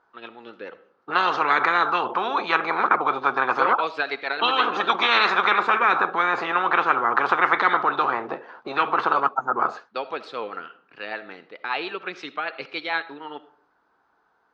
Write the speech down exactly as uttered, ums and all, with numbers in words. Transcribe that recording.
en el mundo entero. No, solo va a quedar dos, tú y alguien más, porque tú te tienes que salvar. O sea, literalmente... Tú, si tú quieres, si tú quieres salvarte, puedes decir, yo no me quiero salvar, quiero sacrificarme por dos gente, y dos personas van a salvarse. Dos personas, realmente. Ahí lo principal es que ya uno no